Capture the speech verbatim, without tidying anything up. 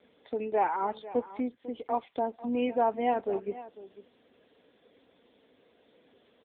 Der Arsch bezieht sich auf das Mesa-Verbe.